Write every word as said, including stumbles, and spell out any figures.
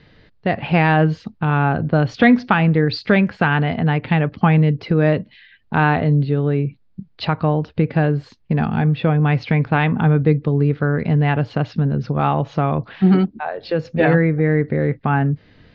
that has uh, the StrengthsFinder strengths on it. And I kind of pointed to it uh, and Julie chuckled because, you know, I'm showing my strength. I'm, I'm a big believer in that assessment as well. So mm-hmm. uh, it's just very, yeah. very, very fun.